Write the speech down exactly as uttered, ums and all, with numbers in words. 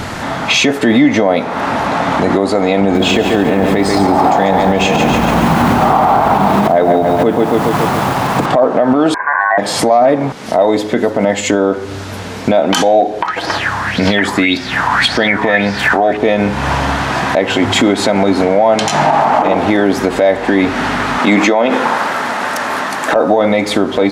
shifter U-joint that goes on the end of the shifter and interfaces with the transmission. I will put the part numbers next slide. I always pick up an extra nut and bolt, and here's the spring pin, roll pin, actually two assemblies in one, and here's the factory U-joint. Cartboy makes a replacement